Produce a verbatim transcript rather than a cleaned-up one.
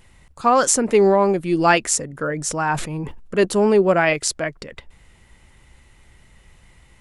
"Call it something wrong if you like," said Griggs, laughing, "but it's only what I expected."